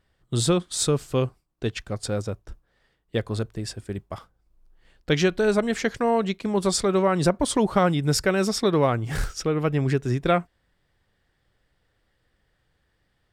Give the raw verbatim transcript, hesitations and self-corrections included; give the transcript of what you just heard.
z s f tečka cé zet jako zeptej se Filipa. Takže to je za mě všechno, díky moc za sledování, za poslouchání, dneska ne za sledování, sledovat mě můžete zítra.